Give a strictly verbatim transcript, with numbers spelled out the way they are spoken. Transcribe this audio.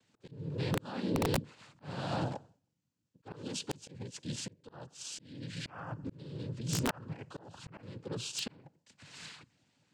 ve specifických situacích žádný významný ochranný prostředek.